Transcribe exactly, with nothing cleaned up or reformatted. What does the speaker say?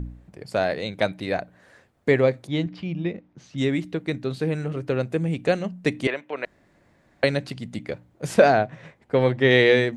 o sea, en cantidad. Pero aquí en Chile sí he visto que entonces en los restaurantes mexicanos te quieren poner vaina chiquitica. O sea, como que